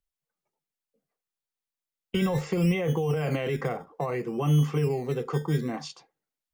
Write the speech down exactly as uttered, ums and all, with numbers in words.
Un o ffilmiau gorau America oedd One Flew Over the Cuckoo's Nest.